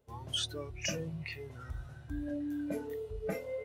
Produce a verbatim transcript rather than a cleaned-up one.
Won't stop drinking.